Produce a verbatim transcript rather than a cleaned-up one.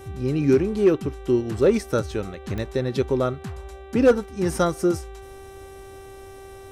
yeni yörüngeye oturttuğu uzay istasyonuna kenetlenecek olan bir adet insansız